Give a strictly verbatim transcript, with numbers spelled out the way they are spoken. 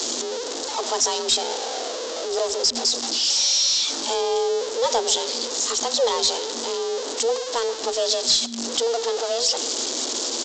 opłacają się w równy sposób. No dobrze, a w takim razie, czy mógłby Pan powiedzieć, czy mógłby Pan powiedzieć,